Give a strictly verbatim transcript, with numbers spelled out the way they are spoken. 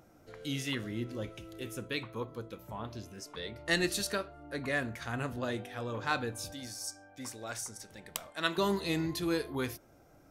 easy read. Like, it's a big book, but the font is this big. And it's just got, again, kind of like Hello Habits, these these lessons to think about. And I'm going into it with